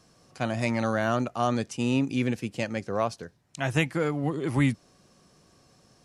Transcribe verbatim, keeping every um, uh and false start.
kind of hanging around on the team, even if he can't make the roster. I think uh, if we